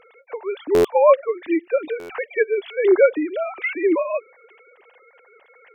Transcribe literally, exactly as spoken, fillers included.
Tourismusort und liegt an der Strecke des Engadiner Archival.